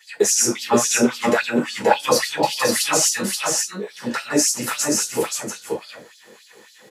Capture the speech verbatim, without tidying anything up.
Es ist, ich weiß nicht, ich dachte, was könnte ich denn fasten, fasten? Und dann ist die Fasten vorbei.